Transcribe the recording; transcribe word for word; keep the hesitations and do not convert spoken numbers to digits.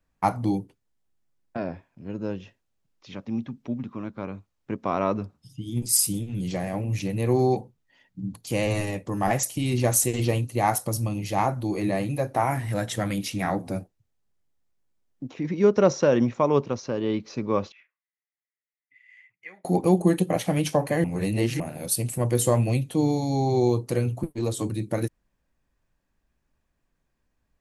Adobo. É, verdade. Você já tem muito público, né, cara? Preparado. Sim, sim, já é um gênero que é, por mais que já seja, entre aspas, manjado, ele ainda tá relativamente em alta. E e outra série? Me fala outra série aí que você gosta. Eu, cu- eu curto praticamente qualquer humor, energia. Eu sempre fui uma pessoa muito tranquila sobre para